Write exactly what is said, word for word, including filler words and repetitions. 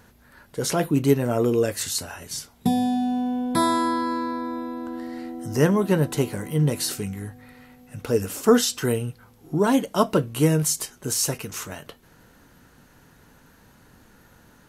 just like we did in our little exercise. And then we're going to take our index finger and play the first string right up against the second fret.